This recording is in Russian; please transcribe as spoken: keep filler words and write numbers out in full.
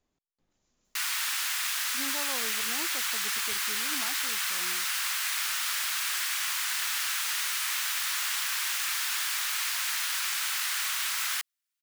Снеголовый вернулся, чтобы теперь Кирилл, Маша и Соня.